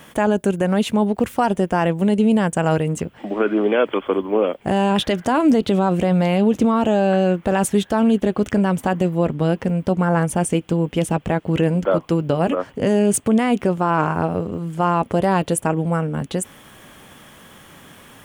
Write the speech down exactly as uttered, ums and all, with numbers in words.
alături de noi și mă bucur foarte tare. Bună dimineața, Laurențiu! Bună dimineața, sărut mâna! Așteptam de ceva vreme, ultima oară pe la sfârșitul anului trecut când am stat de vorbă, când tocmai lansasei tu piesa Prea Curând da, cu Tudor, da. Spuneai că va, va apărea acest album anul acesta.